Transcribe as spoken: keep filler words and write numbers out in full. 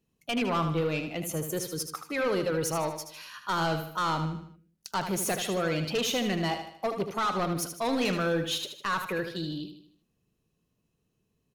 any wrongdoing and says this was clearly the result of um, of his sexual orientation, and that the problems only emerged after he